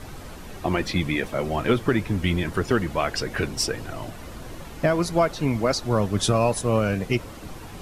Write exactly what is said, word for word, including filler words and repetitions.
on my T V if I want. It was pretty convenient. For thirty bucks, I couldn't say no. Yeah, I was watching Westworld, which is also an